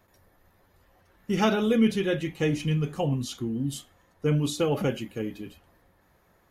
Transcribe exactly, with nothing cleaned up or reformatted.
He had a limited education in the common schools, then was self-educated.